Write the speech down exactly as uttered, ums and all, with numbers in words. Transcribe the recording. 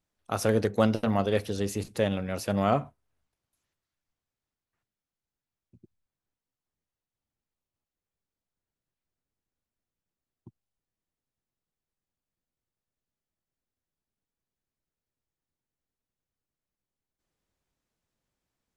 Hacer que te cuenten materias que ya hiciste en la universidad nueva.